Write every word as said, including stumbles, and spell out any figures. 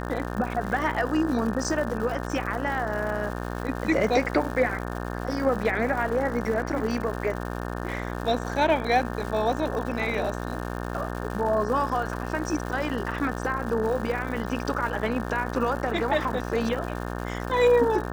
بحبها قوي ومنتشرة دلوقتي على التيك توك. تيك توك بيع... ايوه بيعملوا عليها فيديوهات رهيبة بجد. مسخرة بجد، بوظوا الأغنية أصلا. بوظوها خالص. عارفة انتي ستايل أحمد سعد وهو بيعمل تيك توك على الأغاني بتاعته اللي هو ترجمة حرفية؟ أيوه